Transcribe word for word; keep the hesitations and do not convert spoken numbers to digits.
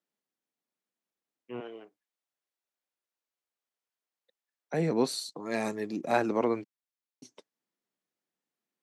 إمم. أيوه بُص، هو يعني الأهل برضه